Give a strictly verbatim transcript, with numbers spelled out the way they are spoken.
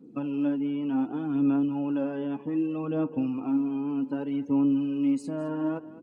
الذين آمنوا لا يحل لكم أن ترثوا النساء